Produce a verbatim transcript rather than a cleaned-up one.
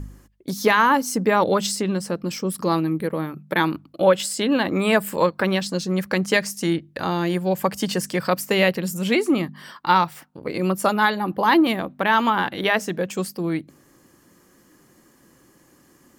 Я себя очень сильно соотношу с главным героем. Прям очень сильно. Не в, конечно же, не в контексте а, его фактических обстоятельств в жизни, а в эмоциональном плане прямо я себя чувствую